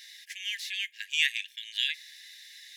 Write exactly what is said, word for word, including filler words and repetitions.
총알 시야를 다히 আহিল সঞ্জয়